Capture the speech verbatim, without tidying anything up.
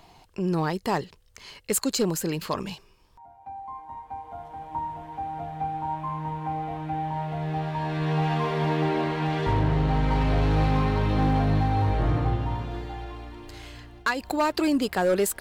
No hay tal. Escuchemos el informe. Hay cuatro indicadores